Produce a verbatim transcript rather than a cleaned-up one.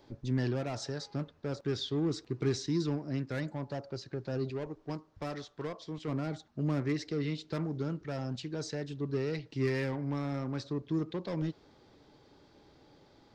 de melhor acesso, tanto para as pessoas que precisam entrar em contato com a Secretaria de Obra, quanto para os próprios funcionários, uma vez que a gente está mudando para a antiga sede do D R, que é uma, uma estrutura totalmente